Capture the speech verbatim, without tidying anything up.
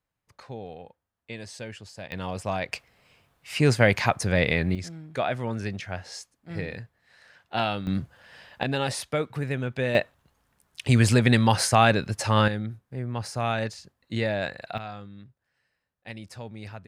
court in a social setting, I was like, feels very captivating. He's mm. got everyone's interest mm. here. Um, and then I spoke with him a bit. He was living in Moss Side at the time, maybe Moss Side. Yeah. Um, and he told me he had